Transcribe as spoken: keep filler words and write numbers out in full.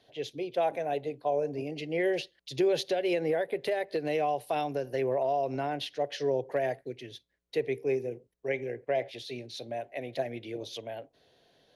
just me talking. I did call in the engineers to do a study and the architect, and they all found that they were all non-structural crack, which is typically the regular cracks you see in cement anytime you deal with cement.